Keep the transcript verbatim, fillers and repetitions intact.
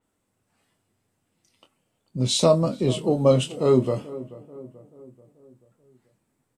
The summer is almost over.